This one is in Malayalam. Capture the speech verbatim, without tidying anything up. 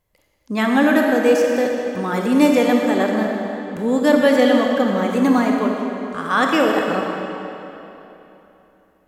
ഞങ്ങളുടെ പ്രദേശത്ത് മലിനജലം കലർന്ന് ഭൂഗർഭജലമൊക്കെ മലിനമായപ്പോൾ ആകെ ഒരു അറ